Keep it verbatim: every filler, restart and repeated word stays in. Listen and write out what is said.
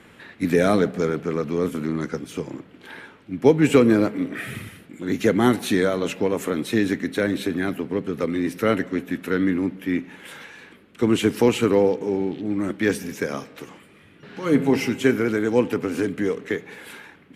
ideale per, per la durata di una canzone. Un po' bisogna richiamarci alla scuola francese che ci ha insegnato proprio ad amministrare questi tre minuti come se fossero una pièce di teatro. Poi può succedere delle volte, per esempio, che